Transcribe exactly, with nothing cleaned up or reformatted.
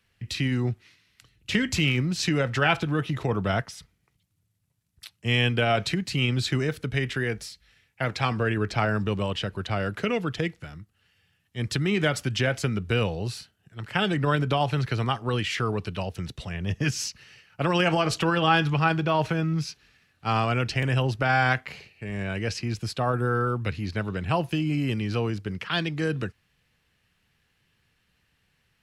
to two teams who have drafted rookie quarterbacks and uh, two teams who, if the Patriots have Tom Brady retire and Bill Belichick retire, could overtake them. And to me, that's the Jets and the Bills. And I'm kind of ignoring the Dolphins because I'm not really sure what the Dolphins' plan is. I don't really have a lot of storylines behind the Dolphins. Uh, I know Tannehill's back, and I guess he's the starter, but he's never been healthy, and he's always been kind of good, but